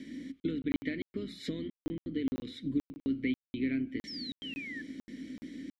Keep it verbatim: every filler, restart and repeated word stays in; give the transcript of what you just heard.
Los británicos son uno de los grupos de inmigrantes.